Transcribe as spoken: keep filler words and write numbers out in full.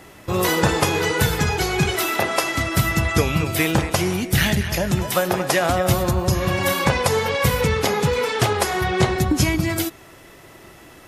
तुम दिल की धड़कन बन जाओ।